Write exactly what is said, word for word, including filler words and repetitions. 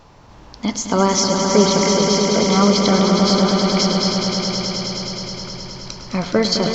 That's the last of the prefixes, but now we start on the suffixes. Our first suffix